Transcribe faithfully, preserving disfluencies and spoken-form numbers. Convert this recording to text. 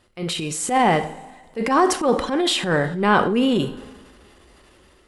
And she said, "The gods will punish her, not we."